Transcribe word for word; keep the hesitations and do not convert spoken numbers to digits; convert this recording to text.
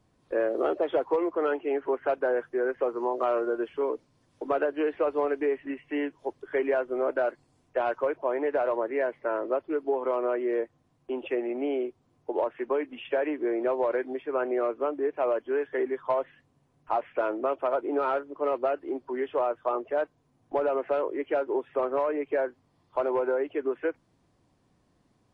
من تشکر میکنم که این فرصت در اختیار سازمان قرار داده شد. خب بعد از جای سازمان بهزیستی خب خیلی از اونها در دهک‌های پایین درآمدی هستن و توی بحران‌های این چنینی خب آسیب‌های بیشتری به اینا وارد میشه و نیازمند به توجه خیلی خاص هستن. من فقط اینو عرض میکنم بعد این پویش رو عرض خواهم کرد. ما در مثلا یکی از استان‌ها یکی از خانواده‌هایی که دو سه